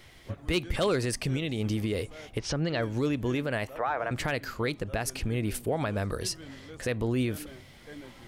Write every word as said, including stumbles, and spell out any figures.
Big pillars is community in D V A. It's something I really believe in and I thrive, and I'm trying to create the best community for my members because I believe